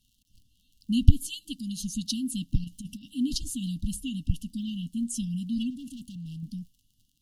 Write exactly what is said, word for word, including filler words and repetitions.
Nei pazienti con insufficienza epatica è necessario prestare particolare attenzione durante il trattamento.